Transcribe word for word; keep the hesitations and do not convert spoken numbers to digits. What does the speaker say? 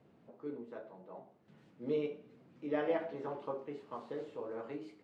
que nous attendons, mais il alerte les entreprises françaises sur le risque